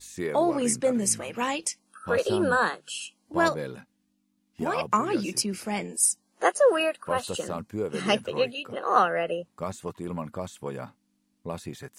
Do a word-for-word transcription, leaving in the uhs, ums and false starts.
always been this way, right? Pretty much. Well, why are you two friends? That's a weird question. I figured you'd know already. Kasvot ilman kasvoja, lasiset